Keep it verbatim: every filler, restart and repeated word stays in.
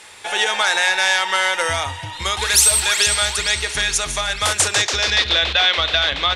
For your man and I am murderer. Murder this up, live your man to make you feel so fine. Man, so nickel and nickel and dime a dime. Man,